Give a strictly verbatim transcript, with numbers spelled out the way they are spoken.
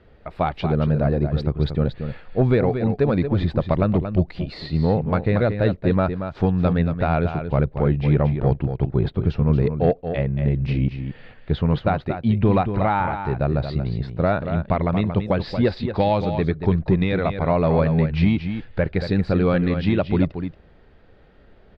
faccia della medaglia di questa questione, ovvero un tema di cui si sta parlando pochissimo, ma che in realtà è il tema fondamentale sul quale poi gira un po' tutto questo, che sono le O N G, che sono state idolatrate dalla sinistra. In Parlamento qualsiasi cosa deve contenere la parola O N G, perché senza le O N G la politica